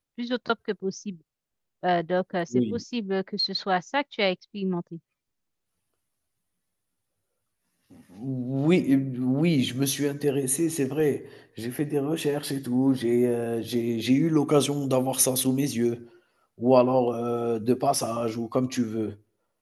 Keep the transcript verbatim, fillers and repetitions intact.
plus au top que possible. Euh, donc, euh, c'est Oui. possible que ce soit ça que tu as expérimenté. Oui, euh, oui, je me suis intéressé, c'est vrai. J'ai fait des recherches et tout. J'ai euh, j'ai, j'ai eu l'occasion d'avoir ça sous mes yeux. Ou alors euh, de passage, ou comme tu veux.